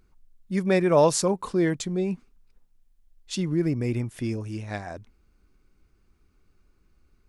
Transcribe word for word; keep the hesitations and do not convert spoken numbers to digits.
You've made it all so clear to me." She really made him feel he had.